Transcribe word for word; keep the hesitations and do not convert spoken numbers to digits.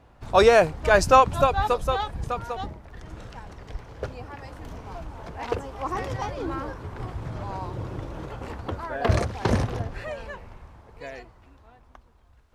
Oh yeah, guys, stop, stop, stop, stop, stop, stop. 你还没去吗？我还没等你吗？哦。二楼。